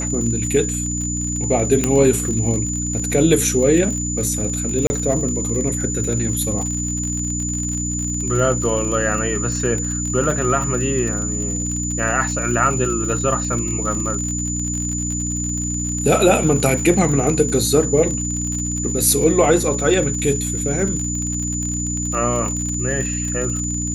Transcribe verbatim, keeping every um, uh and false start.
من الكتف وبعدين هو يفرمها لك. هتكلف شوية بس هتخلي لك طعم المكرونة في حتة تانية بصراحة. بجد والله يعني. بس بيقول لك اللحمه دي يعني يعني احسن اللي عند الجزار احسن من المجمد. لا لا، ما انت هتجيبها من عند الجزار برضه، بس قول له عايز قطعية من الكتف، فاهم؟ اه ماشي حلو.